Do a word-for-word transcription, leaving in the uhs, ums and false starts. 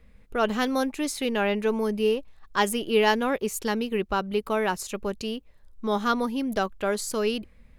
প্ৰধানমন্ত্ৰী শ্ৰী নৰেন্দ্ৰ মোদীয়ে আজি ইৰাণৰ ইছলামিক ৰিপাব্লিকৰ ৰাষ্ট্ৰপতি মহামহিম ডক্টৰ ছয়িদ